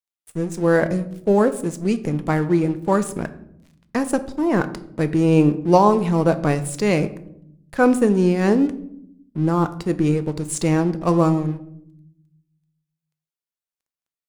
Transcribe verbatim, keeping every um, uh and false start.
since where a force is weakened by reinforcement. As a plant, by being long held up by a stake, comes in the end not to be able to stand alone.